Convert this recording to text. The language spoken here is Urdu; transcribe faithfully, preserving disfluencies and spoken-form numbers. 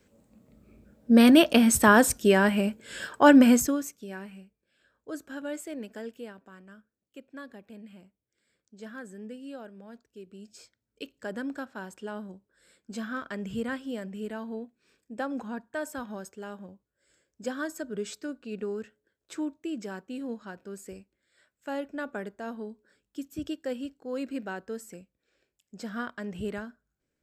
میں نے احساس کیا ہے اور محسوس کیا ہے اس بھنور سے نکل کے آ پانا کتنا کٹھن ہے، جہاں زندگی اور موت کے بیچ ایک قدم کا فاصلہ ہو، جہاں اندھیرا ہی اندھیرا ہو، دم گھوٹتا سا حوصلہ ہو، جہاں سب رشتوں کی ڈور چھوٹتی جاتی ہو ہاتھوں سے، فرق نہ پڑتا ہو کسی کی کہی کوئی بھی باتوں سے، جہاں اندھیرا